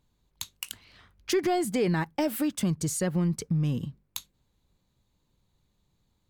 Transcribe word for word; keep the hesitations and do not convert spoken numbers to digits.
Children's Day na every twenty-seventh May.